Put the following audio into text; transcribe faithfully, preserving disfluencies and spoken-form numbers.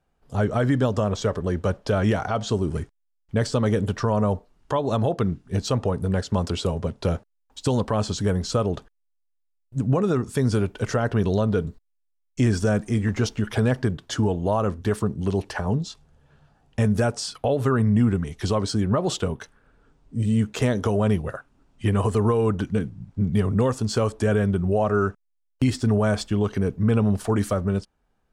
I, I've emailed Donna separately, but uh, yeah, absolutely. Next time I get into Toronto, probably I'm hoping at some point in the next month or so, but uh, still in the process of getting settled. One of the things that attracted me to London is that you're just you're connected to a lot of different little towns, and that's all very new to me because obviously in Revelstoke you can't go anywhere. You know, the road, you know, north and south dead end and water, east and west, you're looking at minimum forty-five minutes.